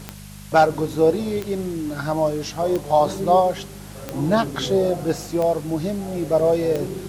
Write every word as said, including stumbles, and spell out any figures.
برگزاری این همایش‌های پاسداشت نقش بسیار مهمی برای